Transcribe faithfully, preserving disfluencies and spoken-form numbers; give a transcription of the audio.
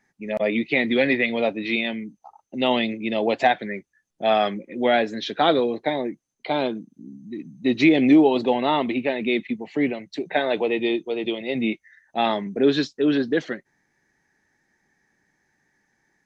You know, like you can't do anything without the G M knowing, you know, what's happening. Um, whereas in Chicago, it was kind of like, kind of the, the G M knew what was going on, but he kind of gave people freedom to kind of like what they did, what they do in Indy. Um, but it was just, it was just different.